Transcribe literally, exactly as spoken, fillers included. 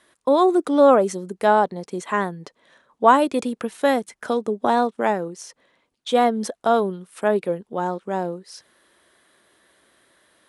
all the glories of the garden at his hand, why did he prefer to cull the wild rose, Jem's own fragrant wild rose?